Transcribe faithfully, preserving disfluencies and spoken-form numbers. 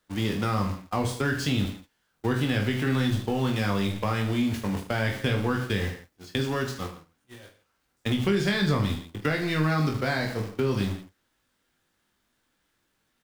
Vietnam. I was thirteen, working at Victory Lane's bowling alley, buying weed from a fag that worked there. It's his words, not mine. Yeah. And he put his hands on me. He dragged me around the back of the building.